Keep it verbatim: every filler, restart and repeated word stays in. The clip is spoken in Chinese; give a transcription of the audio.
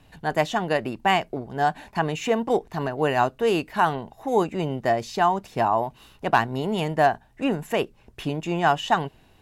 那在上个礼拜五呢，他们宣布他们为了要对抗货运的萧条，要把明年的运费平均要上